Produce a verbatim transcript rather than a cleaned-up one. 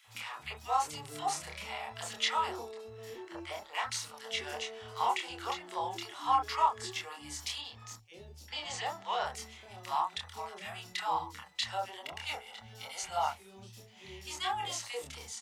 Captain was in foster care as a child, and then lapsed from the church after he got involved in hard drugs during his teens. In his own words, embarked upon a very dark and turbulent period in his life. He's now in his fifties